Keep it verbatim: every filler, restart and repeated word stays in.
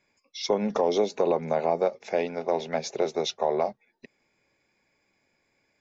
Són coses de l'abnegada feina dels mestres d'escola i